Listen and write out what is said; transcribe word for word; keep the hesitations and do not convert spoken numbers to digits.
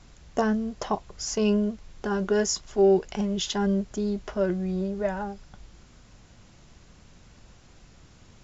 Tan Tock Seng Douglas Foo and Shanti Pereira